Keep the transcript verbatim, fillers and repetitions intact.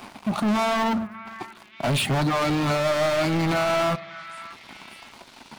أكبر أشهد أن لا إله